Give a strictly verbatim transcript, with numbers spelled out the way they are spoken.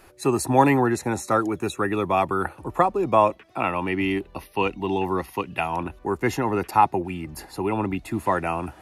So this morning, we're just gonna start with this regular bobber. We're probably about, I don't know, maybe a foot, a little over a foot down. We're fishing over the top of weeds, so we don't wanna be too far down.